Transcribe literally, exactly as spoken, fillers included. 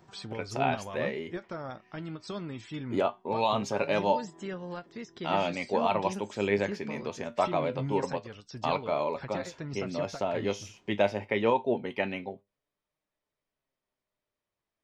säästei. Ja Lancer Evo ää, niin kuin arvostuksen lisäksi niin tosiaan takavetoturbot alkaa olla kans hinnoissaan. Jos pitäisi ehkä joku, mikä niin kuin